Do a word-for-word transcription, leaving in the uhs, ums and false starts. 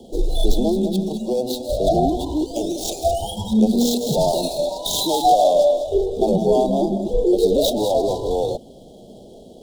There's no need to put rest, there's no need to do anything. Let us sit down, smoke our marijuana, let us listen to our record.